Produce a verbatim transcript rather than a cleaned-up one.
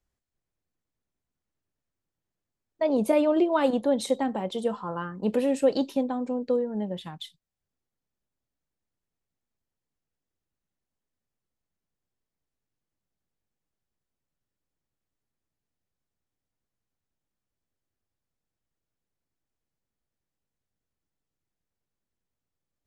那你再用另外一顿吃蛋白质就好啦。你不是说一天当中都用那个啥吃？